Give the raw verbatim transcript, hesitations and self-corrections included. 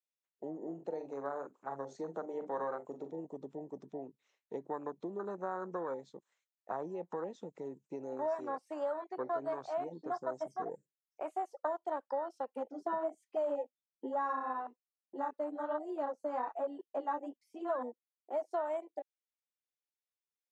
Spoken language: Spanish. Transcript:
un, un tren que va a doscientas millas por hora, cutupum, cutupum, cutupum. Y cuando tú no le das dando eso, ahí es por eso que tiene Bueno, ansiedad, sí, es un tipo porque de... no eh, siente no, esa porque eso, necesidad. esa es otra cosa, que tú sabes que la, la tecnología, o sea, el, el- la adicción, eso entra